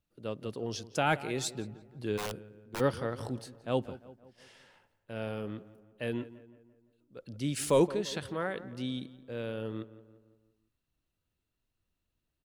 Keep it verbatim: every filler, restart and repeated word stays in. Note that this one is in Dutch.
dat, dat onze taak is de, de burger goed helpen. Um, en die focus, zeg maar, die... Um,